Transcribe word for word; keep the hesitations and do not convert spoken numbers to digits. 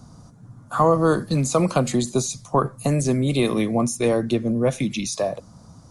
However, in some countries this support ends immediately once they are given refugee status.